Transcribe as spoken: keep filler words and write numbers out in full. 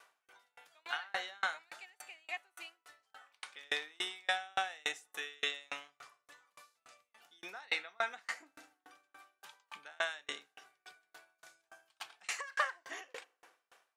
Ah, ya. ¿Qué quieres que diga tu fin? Que diga, este... Inari, nomás, ¿no? Dari.